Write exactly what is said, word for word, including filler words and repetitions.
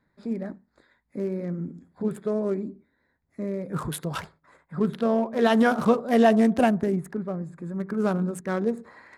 gira. Eh, justo hoy, eh, justo hoy, justo el año, ju- el año entrante, discúlpame, es que se me cruzaron los cables.